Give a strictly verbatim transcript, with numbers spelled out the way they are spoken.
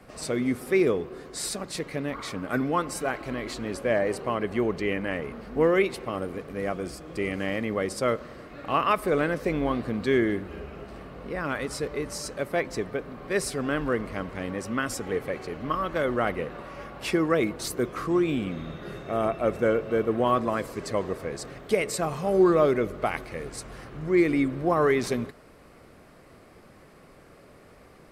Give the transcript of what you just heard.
So you feel such a connection, and once that connection is there, it's part of your D N A. We're each part of the, the other's D N A anyway, so I, I feel anything one can do, yeah, it's, a, it's effective. But this Remembering campaign is massively effective. Margot Raggett curates the cream uh, of the, the, the wildlife photographers, gets a whole load of backers, really worries and